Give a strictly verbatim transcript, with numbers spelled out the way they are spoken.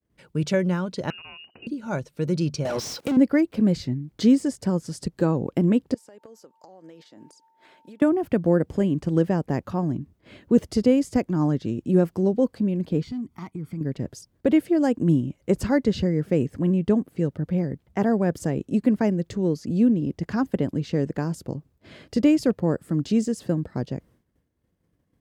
We turn now to Katie Harth for the details. In the Great Commission, Jesus tells us to go and make disciples of all nations. You don't have to board a plane to live out that calling. With today's technology, you have global communication at your fingertips. But if you're like me, it's hard to share your faith when you don't feel prepared. At our website, you can find the tools you need to confidently share the gospel. Today's report from Jesus Film Project.